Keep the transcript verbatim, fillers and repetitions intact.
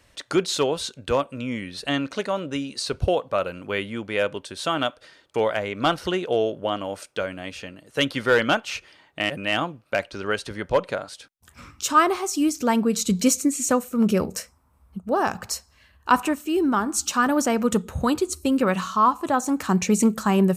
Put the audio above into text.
good source dot news and click on the support button where you'll be able to sign up for a monthly or one-off donation. Thank you very much. And now back to the rest of your podcast. China has used language to distance itself from guilt. It worked. After a few months, China was able to point its finger at half a dozen countries and claim the